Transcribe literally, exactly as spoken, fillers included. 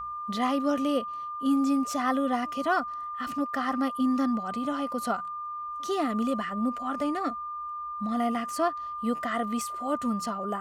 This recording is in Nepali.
ड्राइभरले इन्जिन चालु राखेर आफ्नो कारमा इन्धन भरिरहेको छ। के हामीले भाग्नु पर्दैन? मलाई लाग्छ यो कार विस्फोट हुन्छ होला।